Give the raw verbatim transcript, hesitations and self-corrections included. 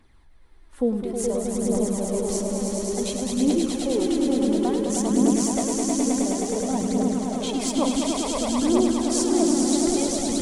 formed itself in the lips, and she was moving forward, and about suddenly stepped into the light. She stopped, and moved aside.